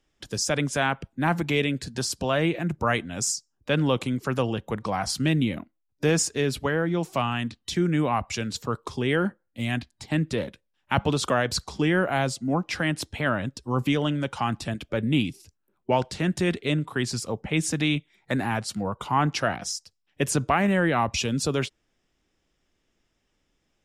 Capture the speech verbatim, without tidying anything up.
to the Settings app, navigating to Display and Brightness, then looking for the Liquid Glass menu. This is where you'll find two new options for Clear and Tinted. Apple describes Clear as more transparent, revealing the content beneath, while Tinted increases opacity and adds more contrast. It's a binary option, so there's